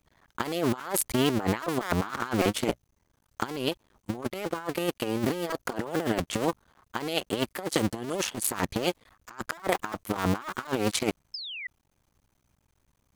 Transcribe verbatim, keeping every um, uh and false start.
અને વાંસથી બનાવવામાં આવે છે અને મોટે ભાગે કેન્દ્રીય કરોડરજ્જુ અને એક જ ધનુષ સાથે આકાર આપવામાં આવે છે.